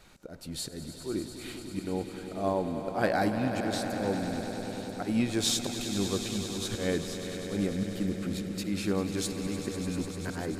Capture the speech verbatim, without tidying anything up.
that you said you put it. You know, um, are, are you just um, are you just talking over people's heads when you're making a presentation just to make them look nice?